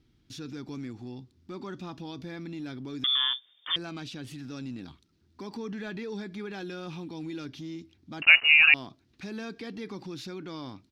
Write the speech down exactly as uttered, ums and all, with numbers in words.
说的过没好，不过怕跑拍没你那个包子，那么下次到你呢啦。ก็โคดูดาเดโอเฮกิวดาเลฮ่องกงวิลอคีบัดอ๋อเพลเกตเดก็โคเซอดอ